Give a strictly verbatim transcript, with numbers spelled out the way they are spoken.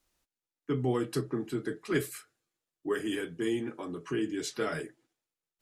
The boy took them to the cliff where he had been on the previous day.